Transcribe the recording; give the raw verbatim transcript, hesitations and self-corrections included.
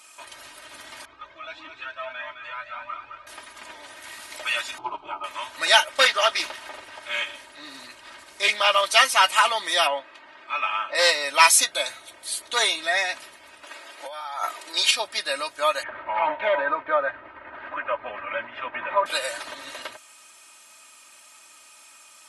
မရရှိလို့မရတော့နော်မရပိတ်သွားပြီအဲအိမ်မှာတော့စမ်းစာထားလို့မရအောင်ဟာလားအဲလာစစ်တယ်တွေ့ရင်လည်းဟိုမီးရှို့ပစ်တယ်လို့ပြောတယ်ထောင်ခဲ့တယ်လို့ပြောတယ်ခွင့်တော့ပို့လို့လည်းမီးရှို့ပစ်တယ်ဟုတ်တယ်